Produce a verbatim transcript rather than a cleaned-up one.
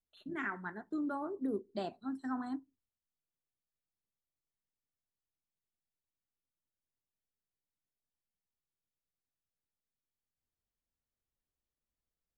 hãng nào mà nó tương đối được đẹp hơn hay không em?